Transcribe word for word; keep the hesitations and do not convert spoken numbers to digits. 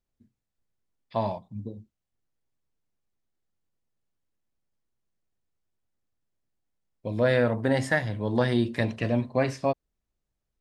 اه والله ربنا يسهل، والله كان كلام كويس خالص.